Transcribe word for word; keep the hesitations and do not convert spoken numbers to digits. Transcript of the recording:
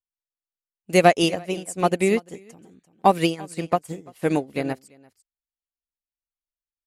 Det var Edvin som hade bjudit dit honom, av ren sympati förmodligen efter